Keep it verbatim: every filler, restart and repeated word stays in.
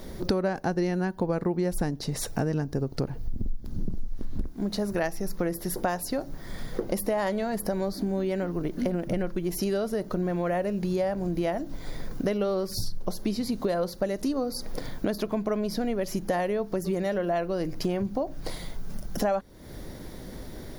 Doctora Adriana Covarrubias Sánchez. Adelante, doctora. Muchas gracias por este espacio. Este año estamos muy enorgullecidos de conmemorar el Día Mundial de los Hospicios y Cuidados Paliativos. Nuestro compromiso universitario pues viene a lo largo del tiempo. Trabajamos